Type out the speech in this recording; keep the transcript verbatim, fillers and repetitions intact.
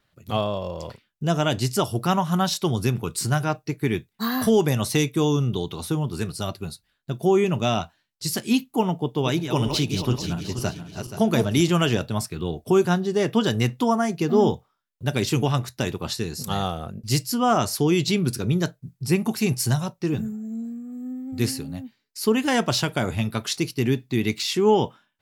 あだから実は他の話とも全部これつながってくる。神戸の正教運動とかそういうものと全部つながってくるんです。だこういうのが実際いっこのことはいっこの地域一つに実は今回今リージョンラジオやってますけど、こういう感じで当時はネットはないけど、うん、なんか一緒にご飯食ったりとかしてですね、実はそういう人物がみんな全国的につながってるんですよね。それがやっぱ社会を変革してきてるっていう歴史を